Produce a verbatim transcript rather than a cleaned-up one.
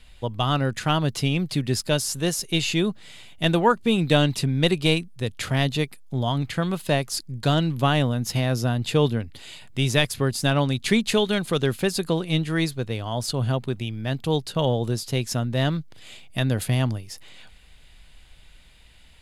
a Bonner trauma team to discuss this issue and the work being done to mitigate the tragic long-term effects gun violence has on children. These experts not only treat children for their physical injuries, but they also help with the mental toll this takes on them and their families.